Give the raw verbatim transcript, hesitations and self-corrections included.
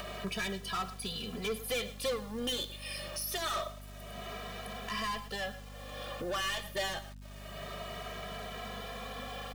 I'm trying to talk to you. Listen to me. So, I have to wise up.